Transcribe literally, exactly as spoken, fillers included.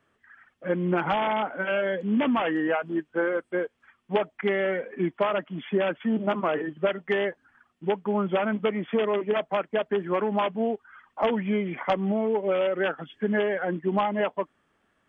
انها نمای یعنی وک اطار کی سیاسی نمای برګه وګون ځانن بری سیرو یا پارتیا پیشورو مابو او جی همو رخصتنه انجمن خو